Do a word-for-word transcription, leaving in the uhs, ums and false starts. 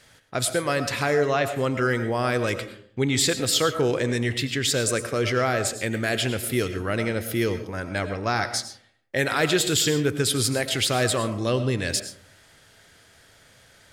I've spent my entire life wondering why, like, when you sit in a circle and then your teacher says, like, close your eyes and imagine a field. You're running in a field. Now relax. And I just assumed that this was an exercise on loneliness.